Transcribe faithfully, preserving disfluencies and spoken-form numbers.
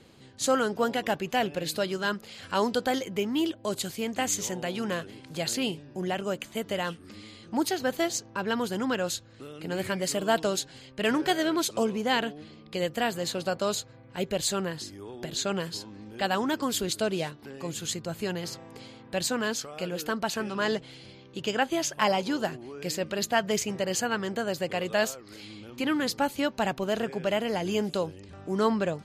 Solo en Cuenca Capital prestó ayuda a un total de mil ochocientas sesenta y una, y así, un largo etcétera. Muchas veces hablamos de números, que no dejan de ser datos, pero nunca debemos olvidar que detrás de esos datos hay personas, personas, cada una con su historia, con sus situaciones, personas que lo están pasando mal y que gracias a la ayuda que se presta desinteresadamente desde Cáritas, tienen un espacio para poder recuperar el aliento, un hombro